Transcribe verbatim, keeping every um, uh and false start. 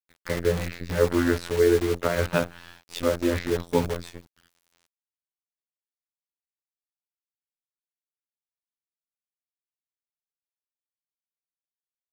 改革那事情，而不是所谓的这个白烂，去把这件事情混过去。